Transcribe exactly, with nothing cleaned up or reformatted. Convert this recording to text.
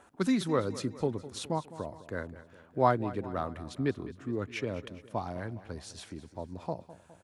With these words he pulled up the smock-frock, and, winding it around his middle, drew a chair to the fire and placed his feet upon the hob.